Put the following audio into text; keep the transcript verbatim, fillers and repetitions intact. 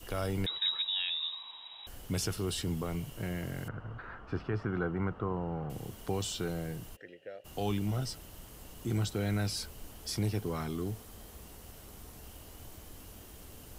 είναι μέσα σε αυτό το σύμπαν, ε, σε σχέση δηλαδή με το πώς ε, τελικά όλοι μας είμαστε ο ένας συνέχεια του άλλου.